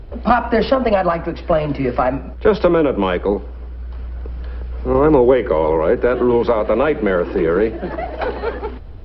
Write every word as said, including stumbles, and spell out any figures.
Pop, there's something I'd like to explain to you if I'm... Just a minute, Michael. Oh, I'm awake, all right. That rules out the nightmare theory.